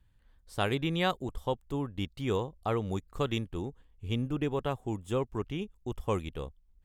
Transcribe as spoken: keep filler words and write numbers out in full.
চাৰিদিনীয়া উৎসৱটোৰ দ্বিতীয় আৰু মুখ্য দিনটো হিন্দু দেৱতা সূৰ্যৰ প্ৰতি উৎসৰ্গিত।